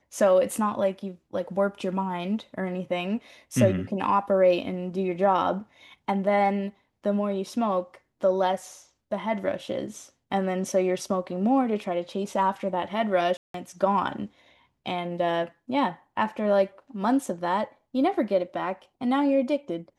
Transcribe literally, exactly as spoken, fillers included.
So it's not like you've like warped your mind or anything. So you hmm can operate and do your job. And then the more you smoke, the less the head rush is. And then so you're smoking more to try to chase after that head rush, and it's gone. And uh, yeah, after like months of that, you never get it back, and now you're addicted.